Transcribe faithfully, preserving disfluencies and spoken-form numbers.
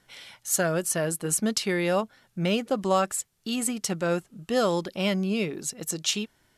So it says this material made the blocks easy to both build and use. It's a cheap